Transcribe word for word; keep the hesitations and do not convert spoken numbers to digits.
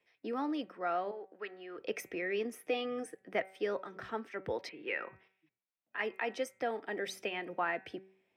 You only grow when you experience things that feel uncomfortable to you. I, I just don't understand why people